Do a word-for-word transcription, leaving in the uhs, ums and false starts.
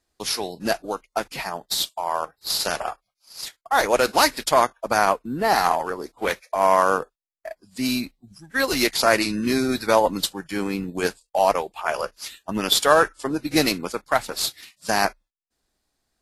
social network accounts are set up. All right, what I'd like to talk about now really quick are the really exciting new developments we're doing with Autopilot. I'm going to start from the beginning with a preface that